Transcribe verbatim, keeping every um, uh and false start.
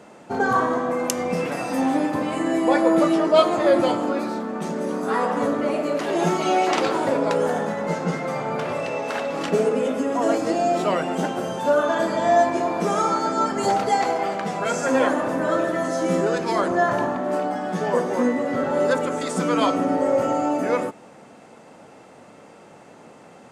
Michael, put your left hand up, please. I can make it oh, sorry. Press it here. Really hard. More, more. Lift a piece of it up.